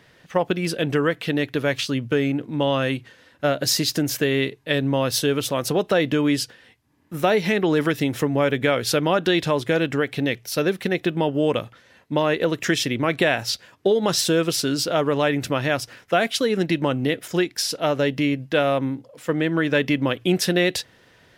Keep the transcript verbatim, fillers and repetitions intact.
Properties and Direct Connect have actually been my uh, assistants there and my service line. So what they do is they handle everything from where to go. So my details go to Direct Connect. So they've connected my water, my electricity, my gas, all my services uh, relating to my house. They actually even did my Netflix. Uh, they did, um, from memory, they did my internet.